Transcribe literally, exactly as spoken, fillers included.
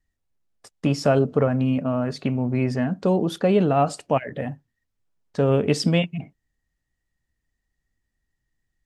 तीस साल पुरानी अ, इसकी मूवीज हैं, तो उसका ये लास्ट पार्ट है। तो इसमें